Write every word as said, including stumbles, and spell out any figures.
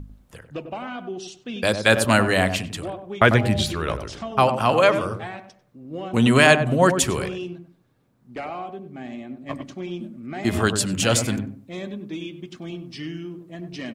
The Bible speaks. That, that's my reaction to it. I think he just threw it out there. How, however, when you add more to it, God and man, and between man you've heard some Justin and indeed between Jew and Gentile.